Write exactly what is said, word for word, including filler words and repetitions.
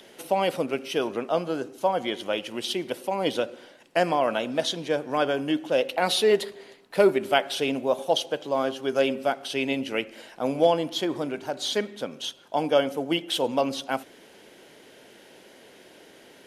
five hundred children under five years of age received a Pfizer mRNA messenger ribonucleic acid COVID vaccine were hospitalised with a vaccine injury, and one in two hundred had symptoms ongoing for weeks or months after.